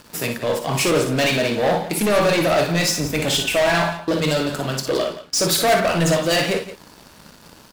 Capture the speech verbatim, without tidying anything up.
think of. I'm sure there's many, many more. If you know of any that I've missed and think I should try out, let me know in the comments below. Subscribe button is up there. Hit